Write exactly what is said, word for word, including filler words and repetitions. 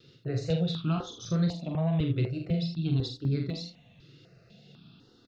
Les seves flors són extremadament petites i en espiguetes.